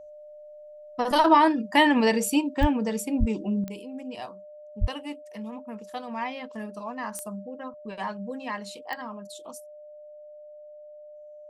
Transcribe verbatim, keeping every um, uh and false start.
فطبعا كان المدرسين كانوا المدرسين بيبقوا متضايقين مني قوي، لدرجة ان هم كانوا بيتخانقوا معايا، كانوا بيطلعوني على السبورة ويعاقبوني على شيء انا ما عملتوش اصلا.